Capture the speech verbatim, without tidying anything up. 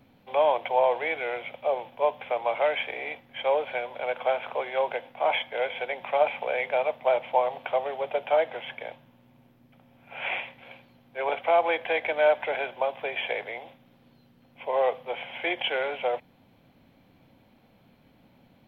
known to all readers of books on Maharishi shows him in a classical yogic posture, sitting cross-legged on a platform covered with a tiger skin. It was probably taken after his monthly shaving, for the features are